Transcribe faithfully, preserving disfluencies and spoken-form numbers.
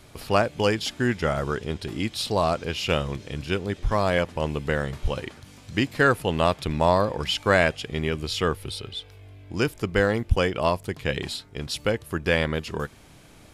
a flat blade screwdriver into each slot as shown and gently pry up on the bearing plate. Be careful not to mar or scratch any of the surfaces. Lift the bearing plate off the case, inspect for damage or